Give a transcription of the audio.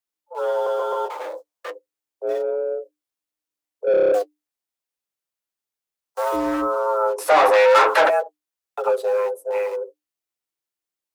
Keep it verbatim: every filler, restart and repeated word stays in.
そうね、全くかもしれないですね。